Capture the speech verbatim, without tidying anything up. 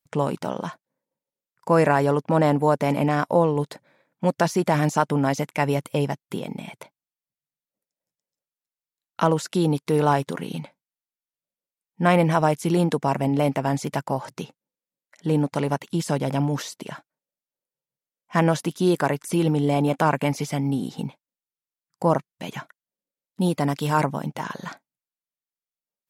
Kloitolla. Koiraa ei ollut moneen vuoteen enää ollut, mutta sitähän satunnaiset kävijät eivät tienneet. Alus kiinnittyi laituriin. Nainen havaitsi lintuparven lentävän sitä kohti. Linnut olivat isoja ja mustia. Hän nosti kiikarit silmilleen ja tarkensi sen niihin. Korppeja. Niitä näki harvoin täällä.